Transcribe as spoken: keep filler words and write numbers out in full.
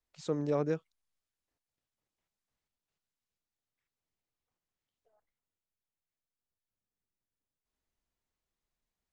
qui sont milliardaires?